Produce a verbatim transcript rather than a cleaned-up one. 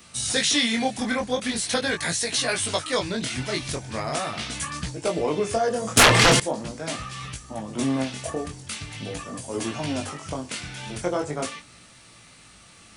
섹시 이목구비로 뽑힌 스타들 다 섹시할 수밖에 없는 이유가 있었구나. 일단 뭐 얼굴 사이즈는 크게 어려울 거 없는데 어, 눈매, 코, 뭐 얼굴형이나 턱선 이 세 가지가